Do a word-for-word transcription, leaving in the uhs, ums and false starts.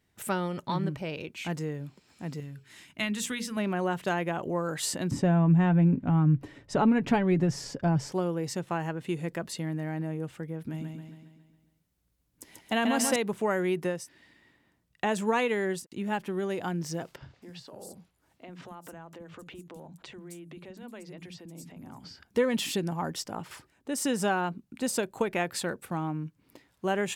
phone on mm-hmm. the page. I do. I do. And just recently my left eye got worse, and so I'm having, um, so I'm going to try and read this uh, slowly, so if I have a few hiccups here and there, I know you'll forgive me. And I and must I must say before I read this, as writers, you have to really unzip your soul and flop it out there for people to read, because nobody's interested in anything else. They're interested in the hard stuff. This is uh, just a quick excerpt from Letters